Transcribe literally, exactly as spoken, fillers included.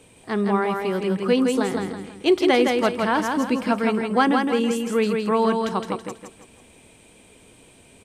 And Morayfield in Queensland. In today's podcast, we'll be covering one of these three broad topics.